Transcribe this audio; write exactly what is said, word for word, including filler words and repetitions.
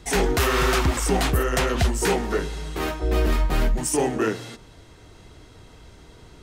Muzombe, Muzombe, Muzombe.